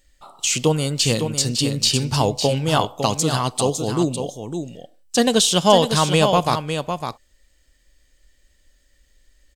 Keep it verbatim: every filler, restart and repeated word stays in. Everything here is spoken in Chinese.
许多年前曾经勤跑公庙，导致他走火入魔。在那个时候，他没有办法